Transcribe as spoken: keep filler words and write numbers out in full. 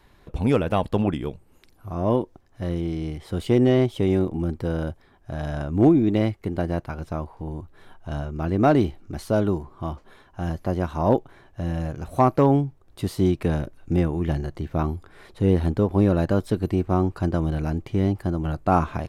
朋友来到东部旅游。好，呃，首先呢，先用我们的呃母语呢跟大家打个招呼。呃，马里马里马萨路哈，呃，大家好。呃，花东就是一个没有污染的地方，所以很多朋友来到这个地方，看到我们的蓝天，看到我们的大海，